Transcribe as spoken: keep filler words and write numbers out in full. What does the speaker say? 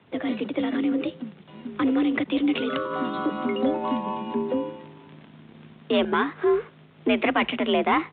గిడ్డిలాగానే ఉంది. అనుమానం ఇంకా తీరినట్లేదు. ఏమ్మా నిద్ర పట్టడం లేదా?